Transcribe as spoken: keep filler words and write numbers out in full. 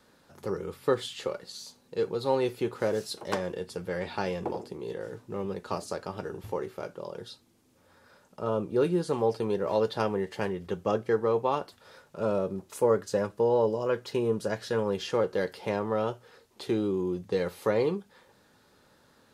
through First Choice. It was only a few credits, and it's a very high-end multimeter. Normally it costs like one hundred forty-five dollars. Um, you'll use a multimeter all the time when you're trying to debug your robot. Um, for example, a lot of teams accidentally short their camera to their frame.